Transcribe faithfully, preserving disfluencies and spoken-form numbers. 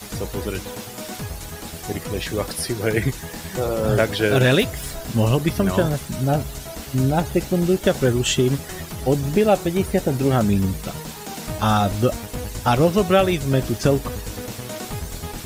sa pozrieť rýchlejšiu akciu, hej. Uh, Takže... Relix? Mohol by som no. ťa na, na, na sekundu ťa preruším. Odbila päťdesiata druhá minúta. A, do, a rozobrali sme tu celkom